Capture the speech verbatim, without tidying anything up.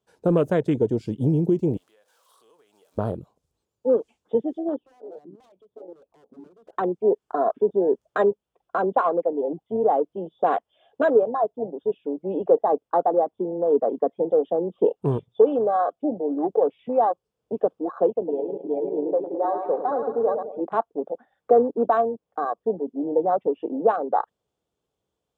那么在这个就是移民规定里边，何为年迈呢？嗯，其实这个年迈就是呃，我们就是按照呃，就是按按照那个年纪来计算。那年迈父母是属于一个在澳大利亚境内的一个签证申请，嗯，所以呢，父母如果需要一个符合一个年年龄的一个要求，当然这个要求其他普通跟一般啊、呃、父母移民的要求是一样的。